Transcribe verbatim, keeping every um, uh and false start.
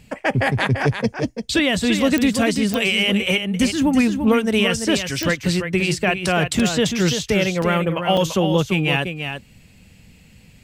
so yeah, so he's so, looking yeah, so through Tyson, he's like, and, and, and this is when we learn that he has sisters, right? Because he's got uh, two sisters standing around him, also looking at